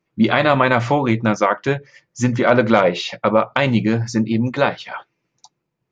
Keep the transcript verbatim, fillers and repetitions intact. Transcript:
Wie einer meiner Vorredner sagte, sind wir alle gleich, aber einige sind eben gleicher.